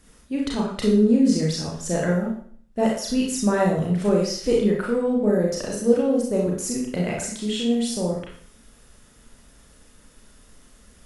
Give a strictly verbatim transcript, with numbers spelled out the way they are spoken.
You talk to amuse yourself, said Earl. That sweet smile and voice fit your cruel words as little as they would suit an executioner's sword.